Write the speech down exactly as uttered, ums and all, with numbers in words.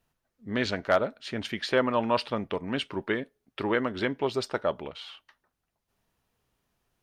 Més encara, si ens fixem en el nostre entorn més proper, trobem exemples destacables.